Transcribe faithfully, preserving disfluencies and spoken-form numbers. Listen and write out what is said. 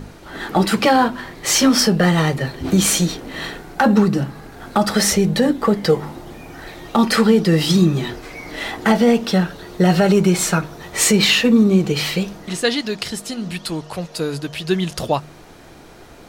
En tout cas, si on se balade ici, à Boudes, entre ces deux coteaux, entourés de vignes, avec la vallée des Saints, ces cheminées des fées. Il s'agit de Christine Buteau, conteuse depuis deux mille trois.